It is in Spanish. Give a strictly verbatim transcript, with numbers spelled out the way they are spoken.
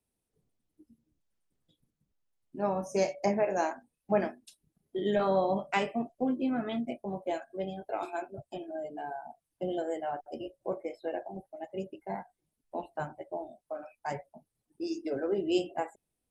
No, sí, es verdad. Bueno, los iPhone últimamente como que han venido trabajando en lo de la, en lo de la batería, porque eso era como que una crítica constante con, con los iPhone. Y yo lo viví así.